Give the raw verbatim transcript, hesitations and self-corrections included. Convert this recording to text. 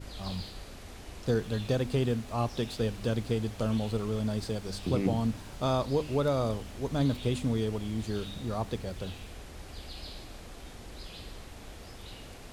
Um, they're they're dedicated optics. They have dedicated thermals that are really nice. They have this clip on. Mm-hmm. Uh, what what uh what magnification were you able to use your your optic at there?